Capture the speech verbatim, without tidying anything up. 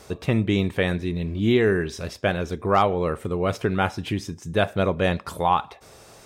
the Tin Bean fanzine in years I spent as a growler for the Western Massachusetts death metal band Clot.